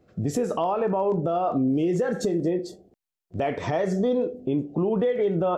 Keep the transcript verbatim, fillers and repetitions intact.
This is all about the major changes that has been included in the